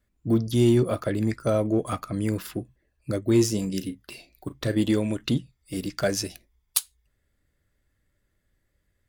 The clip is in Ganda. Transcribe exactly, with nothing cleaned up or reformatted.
guggyeeyo akalimi kaagwo akamyufu nga gwezingiridde ku ttabi ly'omuti erikaze.